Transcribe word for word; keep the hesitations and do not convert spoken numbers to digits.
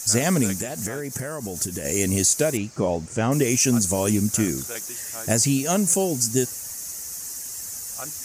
examining that very parable today in his study called Foundations Volume two. As he unfolds this